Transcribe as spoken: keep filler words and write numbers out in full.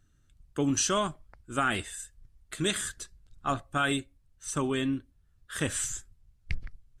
bownsio, ddaeth, cnicht, alpau, thywyn, chyff.